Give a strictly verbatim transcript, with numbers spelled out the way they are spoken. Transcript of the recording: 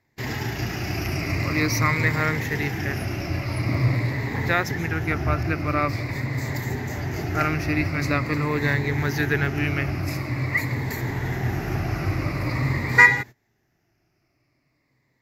और ये सामने हरम शरीफ है। पचास मीटर के फासले पर आप हरम शरीफ में दाखिल हो जाएंगे, मस्जिद नबवी में।